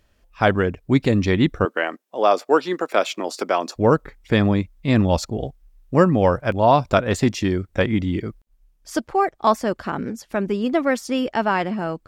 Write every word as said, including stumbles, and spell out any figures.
Hybrid Weekend J D program allows working professionals to balance work, family, and law school. Learn more at law dot s h u dot e d u. Support also comes from the University of Idaho